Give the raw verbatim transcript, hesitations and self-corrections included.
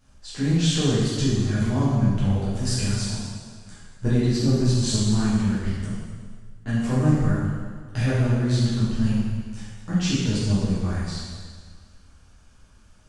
Strange stories, too, have long been told of this castle, but it is no business of mine to repeat them. And for my part, I have no reason to complain. Our chief does nobly by us.